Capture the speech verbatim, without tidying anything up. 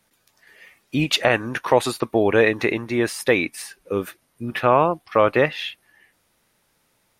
Each end crosses the border into India's states of Uttar Pradesh,